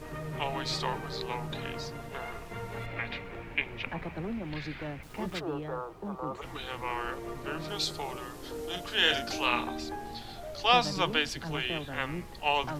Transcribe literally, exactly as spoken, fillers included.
Always start with lowercase uh, A Catalunya Música, cada dia um curso. We have our very first folder. We create a class. Classes are basically um, all the